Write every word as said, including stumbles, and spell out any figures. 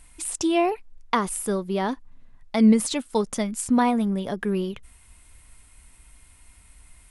dear?" asked Sylvia, and Mister Fulton smilingly agreed.